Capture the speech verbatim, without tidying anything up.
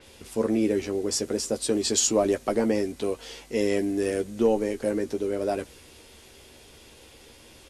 fornire diciamo, queste prestazioni sessuali a pagamento, eh, dove chiaramente doveva dare